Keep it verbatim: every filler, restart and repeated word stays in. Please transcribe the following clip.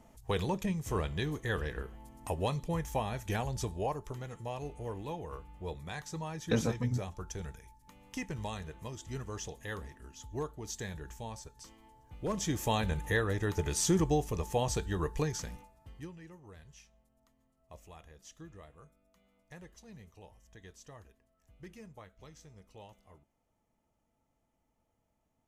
When looking for a new aerator, a one point five gallons of water per minute model or lower will maximize your savings opportunity. Keep in mind that most universal aerators work with standard faucets. Once you find an aerator that is suitable for the faucet you're replacing, you'll need a wrench, a flathead screwdriver, and a cleaning cloth to get started. Begin by placing the cloth around